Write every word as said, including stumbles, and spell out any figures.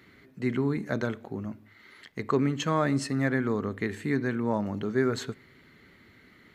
di lui ad alcuno, e cominciò a insegnare loro che il Figlio dell'uomo doveva soffrire